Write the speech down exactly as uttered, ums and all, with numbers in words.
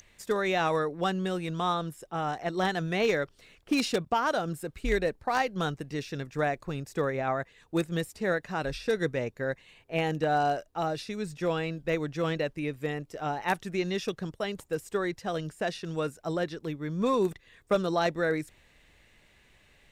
Story Hour, One Million Moms, uh, Atlanta Mayor Keisha Bottoms appeared at Pride Month edition of Drag Queen Story Hour with Miss Terracotta Sugarbaker, and uh, uh, she was joined. They were joined at the event uh, after the initial complaints. The storytelling session was allegedly removed from the library's